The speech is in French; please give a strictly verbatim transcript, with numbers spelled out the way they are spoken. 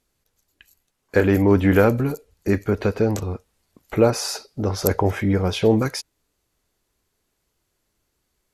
Elle est modulable et peut atteindre places dans sa configuration maximale.